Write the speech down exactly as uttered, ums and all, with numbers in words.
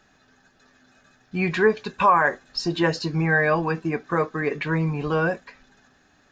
"You drift apart," suggested Muriel with the appropriate dreamy look.